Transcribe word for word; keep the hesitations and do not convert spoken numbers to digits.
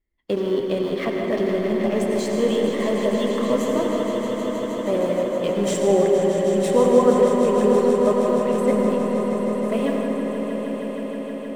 ال ال حتى اللي أنت عايز تشتري حاجة ليك خاصة، آآ مشوار، مشوار واخد رقم مخطط له بحيث إن فاهم؟